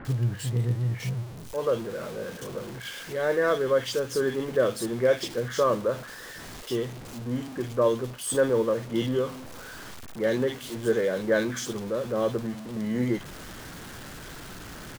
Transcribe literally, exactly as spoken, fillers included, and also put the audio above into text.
Bu duygusu gelir diye düşünüyorum. Olabilir abi, evet olabilir. Yani abi başta söylediğimi daha söyleyeyim. Gerçekten şu anda ki büyük bir dalga tsunami olarak geliyor. Gelmek üzere yani gelmiş durumda. Daha da büyük büyüğü geliyor.